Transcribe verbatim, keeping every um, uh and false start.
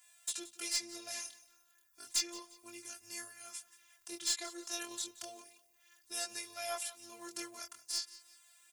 stood pacing the land, until, when he got near enough, they discovered that it was a boy. Then they laughed and lowered their weapons.